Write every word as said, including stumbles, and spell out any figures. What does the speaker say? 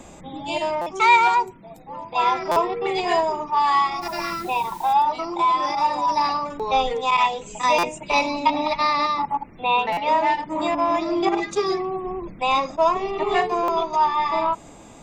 Nhiều tháng đã cũng như hoa mẹ ôm đau lòng từ ngày sinh ra mẹ nhớ nhớ nhớ chung mẹ cũng như hoa